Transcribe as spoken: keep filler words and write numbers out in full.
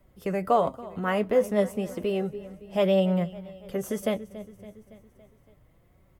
the goal. My business needs to be hitting consistent